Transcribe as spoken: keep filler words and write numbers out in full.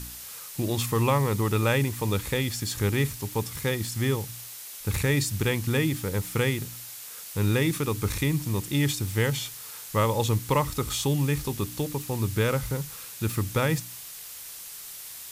Hoe ons verlangen door de leiding van de Geest is gericht op wat de Geest wil. De Geest brengt leven en vrede. Een leven dat begint in dat eerste vers, waar we als een prachtig zonlicht op de toppen van de bergen de verbijstering